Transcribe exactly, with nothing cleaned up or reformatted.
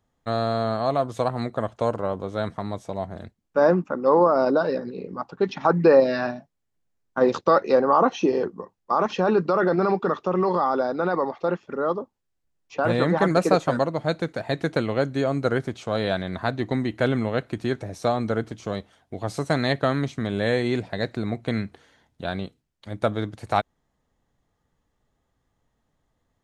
اه آه، لا بصراحة ممكن اختار ابقى زي محمد صلاح يعني. فاهم؟ فاللي هو لا يعني ما اعتقدش حد هيختار. يعني ما اعرفش ما اعرفش هل الدرجه ان انا ممكن اختار لغه على ان انا ابقى محترف في الرياضه. مش عارف هي لو في يمكن حد بس كده عشان فعلا. برضو حتة حتة اللغات دي اندر ريتد شوية، يعني ان حد يكون بيتكلم لغات كتير تحسها اندر ريتد شوية. وخاصة ان هي كمان مش من اللي هي ايه الحاجات اللي ممكن يعني انت بتتعلم